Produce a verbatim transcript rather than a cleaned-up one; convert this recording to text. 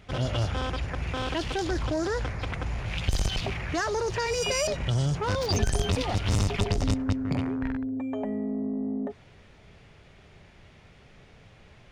Uh-uh. That's a recorder? That little tiny thing? Uh-huh. Holy shit.